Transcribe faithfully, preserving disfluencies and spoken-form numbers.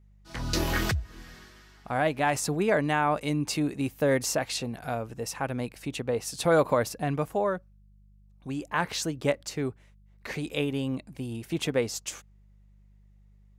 All right, guys, so we are now into the third section of this How to Make Future-Based tutorial course. And before we actually get to creating the future-based